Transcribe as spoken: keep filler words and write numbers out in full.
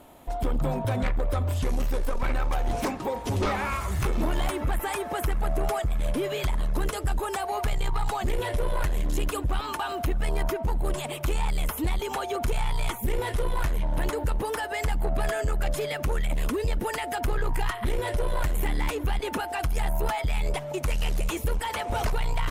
Tonton Kanye pour t'empêcher mon tête à Wanabadi Chumpo Kuya. Mola ipasa ipase pour tout le monde. Ivila, kondoka kona bobele ba mone. Ninga tout le monde. Shake your bam bam, pipenye pipo kunye. Careless, nali moyo careless. Ninga tout le monde. Panduka ponga benda kupano nuka chile pule. Winye pona kakuluka. Ninga tout le monde. Saliva di paka pia swelenda. Iteke ke isuka de pa kwenda.